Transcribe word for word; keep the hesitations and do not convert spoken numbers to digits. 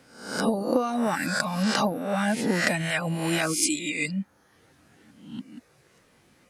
土瓜灣港島灣附近有冇幼稚園？